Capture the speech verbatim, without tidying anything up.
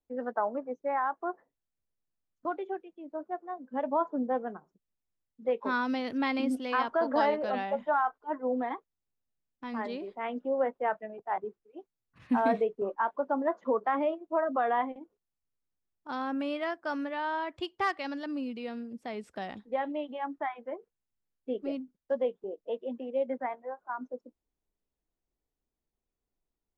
चीजें बताऊंगी जिससे आप छोटी छोटी चीजों से अपना घर बहुत सुंदर बना सकते। देखो, हाँ, मैं मैंने इसलिए आपका आपको कॉल घर करा मतलब है। जो आपका रूम है। हाँ हाँ जी। जी, थैंक यू, वैसे आपने मेरी तारीफ की। अ, देखिए, आपका कमरा छोटा है या थोड़ा बड़ा है? आ, मेरा कमरा ठीक ठाक है, मतलब मीडियम साइज का है। या मीडियम साइज है? ठीक है। मी तो देखिए, एक इंटीरियर डिजाइनर का काम सबसे